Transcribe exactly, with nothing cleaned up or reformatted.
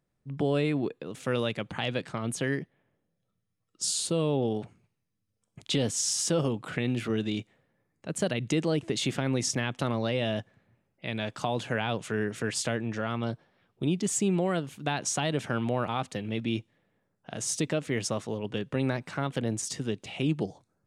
Boy w- for like a private concert. So, just so cringeworthy. That said, I did like that she finally snapped on Alea and uh, called her out for, for starting drama. We need to see more of that side of her more often. Maybe uh, stick up for yourself a little bit. Bring that confidence to the table.